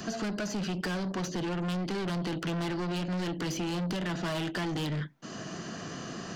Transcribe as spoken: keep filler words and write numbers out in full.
Fue pacificado posteriormente durante el primer gobierno del presidente Rafael Caldera.